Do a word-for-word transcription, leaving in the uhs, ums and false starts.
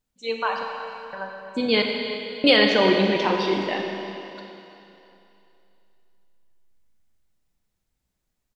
已经马上了，今年今年的时候我一定会尝试一下。